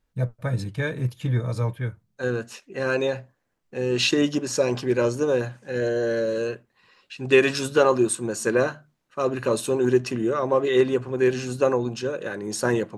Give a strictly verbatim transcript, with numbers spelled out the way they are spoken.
Yapay zeka etkiliyor, azaltıyor. Evet yani e, şey gibi sanki biraz değil mi? E, şimdi deri cüzdan alıyorsun mesela. Fabrikasyonu üretiliyor ama bir el yapımı deri cüzdan olunca yani insan yapımı